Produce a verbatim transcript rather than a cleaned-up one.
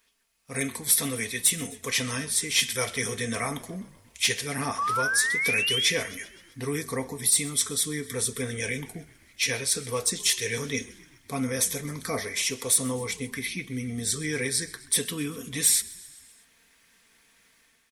ринку встановити ціну. Починається з четвертої години ранку четверга, двадцять третього червня. Другий крок офіційно скасує призупинення ринку через двадцять чотири години. Пан Вестермен каже, що постановочний підхід мінімізує ризик, цитую, «дис